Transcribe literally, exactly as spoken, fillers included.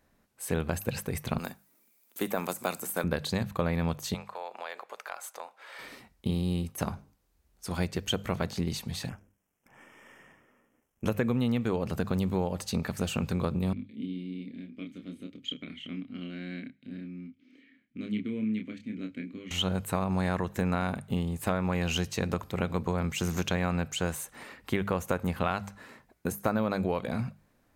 Sylwester z tej strony. Witam Was bardzo serdecznie w kolejnym odcinku mojego podcastu. I co? Słuchajcie, przeprowadziliśmy się. Dlatego mnie nie było, dlatego nie było odcinka w zeszłym tygodniu. I bardzo Was za to przepraszam, ale ym, no nie było mnie właśnie dlatego, że cała moja rutyna i całe moje życie, do którego byłem przyzwyczajony przez kilka ostatnich lat, stanęły na głowie.